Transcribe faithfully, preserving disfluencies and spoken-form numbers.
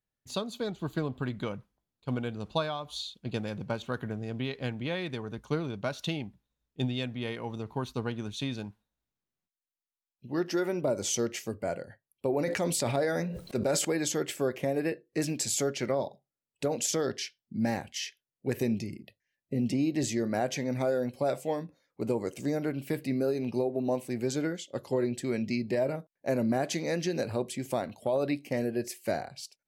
Suns fans were feeling pretty good coming into the playoffs. Again, they had the best record in the N B A. They were the, clearly the best team in the N B A over the course of the regular season. We're driven by the search for better. But when it comes to hiring, the best way to search for a candidate isn't to search at all. Don't search, match with Indeed. Indeed is your matching and hiring platform with over three hundred fifty million global monthly visitors, according to Indeed data, and a matching engine that helps you find quality candidates fast.